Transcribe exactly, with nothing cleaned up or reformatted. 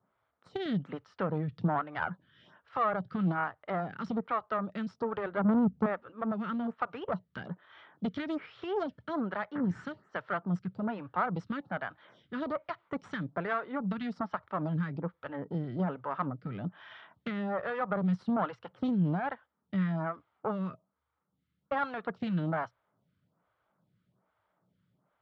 tydligt större utmaningar för att kunna, eh, alltså vi pratar om en stor del där man inte man är analfabeter. Det kräver helt andra insatser för att man ska komma in på arbetsmarknaden. Jag hade ett exempel, jag jobbade ju som sagt med den här gruppen i, i Hjällbo och Hammarkullen. Eh, jag jobbade med somaliska kvinnor eh, och en av kvinnorna